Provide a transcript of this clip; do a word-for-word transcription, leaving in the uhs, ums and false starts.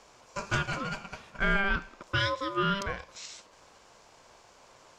Uh, thank you very much.